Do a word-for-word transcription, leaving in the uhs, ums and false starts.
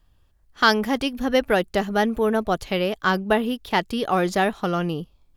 সাংঘাতিকভাৱে প্ৰত্যাহ্বানপূৰ্ণ পথেৰে আগবাঢ়ি খ্যাতি অৰ্জাৰ সলনি